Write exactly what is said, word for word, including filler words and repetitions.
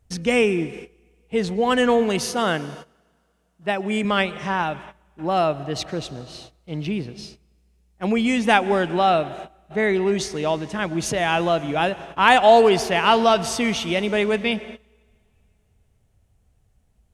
gave his one and only Son that we might have love this Christmas in Jesus. And we use that word love very loosely all the time. We say, I love you. I, I always say, I love sushi. Anybody with me?